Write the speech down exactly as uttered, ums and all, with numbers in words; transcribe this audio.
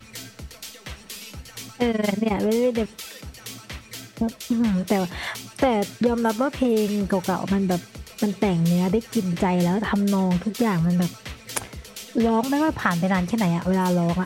เออเนี่ยไม่ได้แบบอื้อหือแต่แต่ยอมรับว่าเพลงเก่าๆมันแบบมันแต่งเนื้อได้กินใจแล้วทำนองทุกอย่างมันแบบร้องไม่ว่าผ่านไปนานแค่ไหนอะเวลาร้องอะ